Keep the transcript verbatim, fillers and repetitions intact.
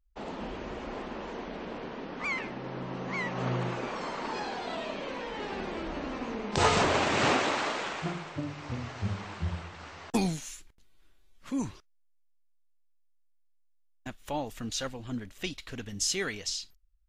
Oof! Whew! That fall from several hundred feet could have been serious.